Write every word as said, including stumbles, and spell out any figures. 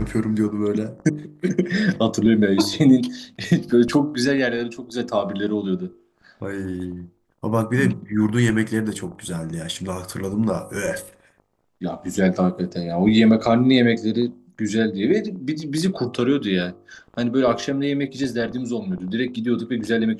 yapıyorum diyordu böyle. Hatırlıyorum ya Hüseyin'in böyle çok güzel yerleri, çok güzel tabirleri oluyordu. Ay. Ama bak bir de yurdun yemekleri de çok güzeldi ya. Şimdi hatırladım da. Öf. Ya güzel hakikaten ya. O yemekhane yemekleri güzel diye ve bi- bizi kurtarıyordu ya. Hani böyle akşam ne yemek yiyeceğiz derdimiz olmuyordu. Direkt gidiyorduk ve güzel yemek